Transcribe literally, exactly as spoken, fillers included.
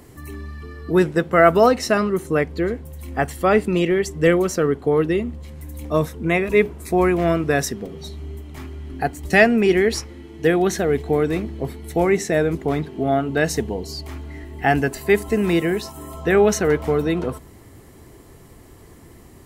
With the parabolic sound reflector, at five meters there was a recording of negative forty-one decibels. At ten meters there was a recording of forty-seven point one decibels, and at fifteen meters there was a recording of